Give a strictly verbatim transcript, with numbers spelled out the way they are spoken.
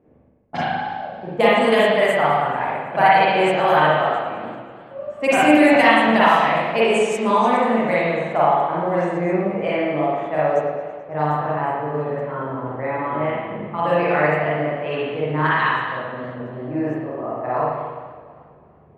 It definitely doesn't fit a cell phone card, but it is a lot of both. sixty-three thousand dollars. It is smaller than a grain of salt. A more zoomed in look shows it also has the Louis Vuitton monogram on it. Although the artist said that they did not ask for permission to use the logo,